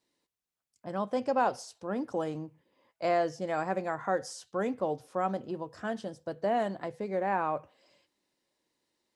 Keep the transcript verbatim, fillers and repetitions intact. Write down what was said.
I don't think about sprinkling as, you know, having our hearts sprinkled from an evil conscience, but then I figured out